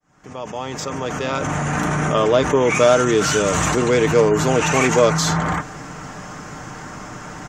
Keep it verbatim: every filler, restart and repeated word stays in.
About buying something like that, uh, LiPo battery is a good way to go. It was only twenty bucks.